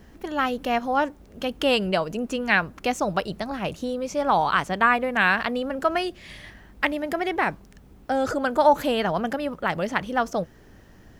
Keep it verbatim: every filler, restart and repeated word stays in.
เป็นไรแกเพราะว่าแกเก่งเดี๋ยวจริงๆอ่ะแกส่งไปอีกตั้งหลายที่ไม่ใช่หรออาจจะได้ด้วยนะอันนี้มันก็ไม่อันนี้มันก็ไม่ได้แบบเออคือมันก็โอเคแต่ว่ามันก็มีหลายบริษัทที่เราส่ง